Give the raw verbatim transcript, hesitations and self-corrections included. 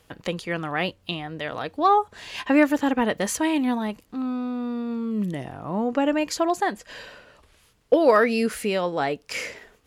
think you're in the right, and they're like, well, have you ever thought about it this way? And you're like, mm, no, but it makes total sense. Or you feel like